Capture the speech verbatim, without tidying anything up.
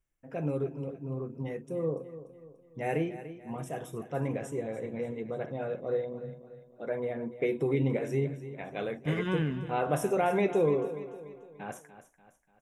kan nurut nurut- nurutnya itu nyari masa ada sultan nih nggak sih ya, yang, yang ibaratnya orang yang orang yang pay to win nih nggak sih. Nah, kalau kayak gitu, Mm-mm. ah, pasti tuh rame tuh. Nah,